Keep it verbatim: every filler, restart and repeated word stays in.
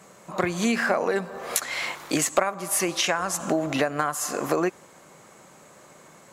Приїхали, і справді цей час був для нас великим.